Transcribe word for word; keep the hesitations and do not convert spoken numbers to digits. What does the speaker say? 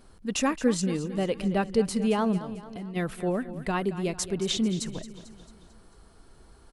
The trackers knew that it conducted to the Alamo, and therefore guided the expedition into it.